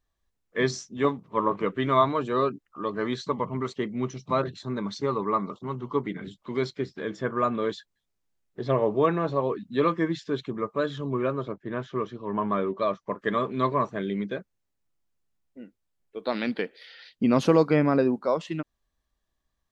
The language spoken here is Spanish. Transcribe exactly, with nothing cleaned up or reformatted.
Es, yo, por lo que opino, vamos, yo lo que he visto, por ejemplo, es que hay muchos padres que son demasiado blandos, ¿no? ¿Tú qué opinas? ¿Tú crees que el ser blando es, es algo bueno? Es algo... Yo lo que he visto es que los padres que son muy blandos al final son los hijos más mal educados, porque no, no conocen el límite. Mm, Totalmente. Y no solo que mal educado, sino